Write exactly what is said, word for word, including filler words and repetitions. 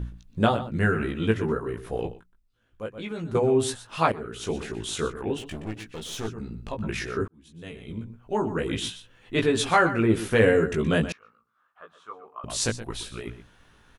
not merely literary folk, but even those higher social circles to which a certain publisher, whose name or race it is hardly fair to mention, had so obsequiously